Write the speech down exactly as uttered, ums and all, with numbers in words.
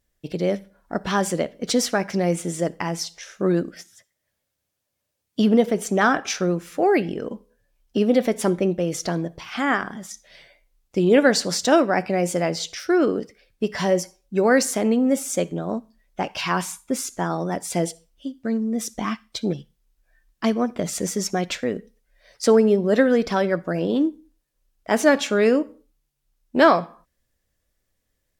negative or positive. It just recognizes it as truth. Even if it's not true for you, even if it's something based on the past, the universe will still recognize it as truth because you're sending the signal that casts the spell that says, hey, bring this back to me. I want this. This is my truth. So when you literally tell your brain, that's not true. No.